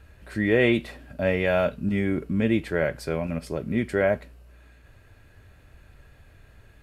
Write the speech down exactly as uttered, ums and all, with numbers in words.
create a uh, new MIDI track. So I'm going to select new track.